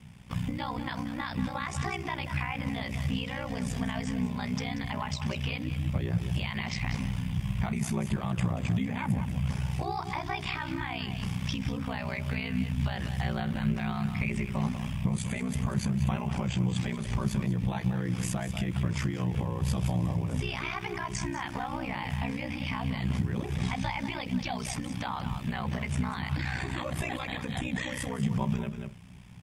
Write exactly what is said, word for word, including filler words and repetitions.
No, no, not the last time that I cried in a theater was when I was in London. I watched Wicked. Oh yeah? Yeah, and I was crying. How do you select your entourage, or do you have one? Well, I like have my people who I work with, but I love them. They're all crazy cool. Most famous person, final question, most famous person in your BlackBerry sidekick or trio or cell phone or whatever? See, I haven't got to that level yet. I really haven't. Really? I'd, I'd be like, yo, Snoop Dogg. No, but it's not. I would think like at the Teen Choice Awards you bump in them.